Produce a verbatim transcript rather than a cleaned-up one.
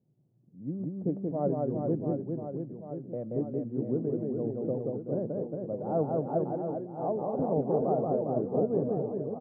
You take pride in your women, and making your women know self-defense. Like I, I, I, I, I, I don't realize that.